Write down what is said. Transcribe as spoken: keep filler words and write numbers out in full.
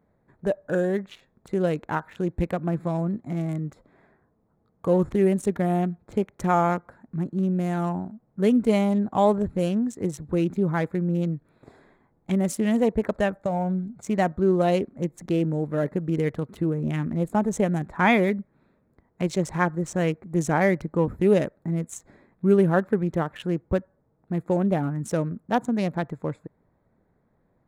the urge to like actually pick up my phone and go through Instagram, TikTok, my email, LinkedIn, all the things is way too high for me. And and as soon as I pick up that phone, see that blue light, it's game over. I could be there till two a.m. And it's not to say I'm not tired. I just have this like desire to go through it. And it's really hard for me to actually put my phone down. And so that's something I've had to force.